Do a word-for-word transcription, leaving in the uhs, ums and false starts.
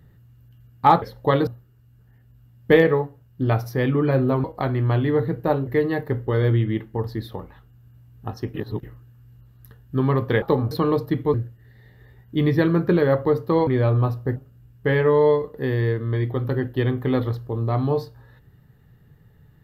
Ah, ¿cuál es? Pero la célula es la única animal y vegetal pequeña que puede vivir por sí sola. Así que eso. Número tres. Son los tipos. Inicialmente le había puesto unidad más pequeña, pero eh, me di cuenta que quieren que les respondamos